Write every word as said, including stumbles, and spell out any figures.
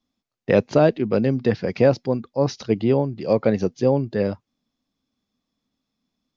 Derzeit übernimmt der Verkehrsbund Ostregion die Organisation der